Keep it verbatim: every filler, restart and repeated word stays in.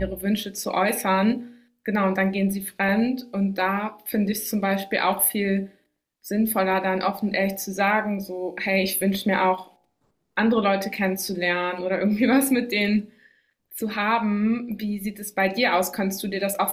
ihre Wünsche zu äußern. Genau, und dann gehen sie fremd. Und da finde ich es zum Beispiel auch viel sinnvoller, dann offen und ehrlich zu sagen, so, hey, ich wünsche mir auch, andere Leute kennenzulernen oder irgendwie was mit denen zu haben. Wie sieht es bei dir aus? Kannst du dir das auch